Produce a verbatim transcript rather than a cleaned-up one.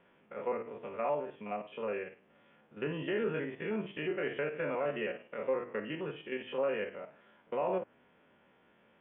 который пострадал восемнадцать человек. За неделю зарегистрировано четыре происшествия на воде, в которых погибло четыре человека. Главное